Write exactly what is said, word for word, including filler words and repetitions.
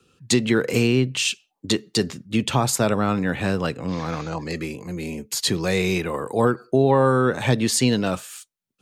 did your age, did, did you toss that around in your head? Like, oh, I don't know, maybe, maybe it's too late, or, or, or had you seen enough